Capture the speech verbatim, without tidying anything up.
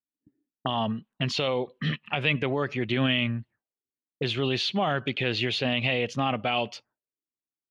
Um, and so I think the work you're doing is really smart because you're saying, hey, it's not about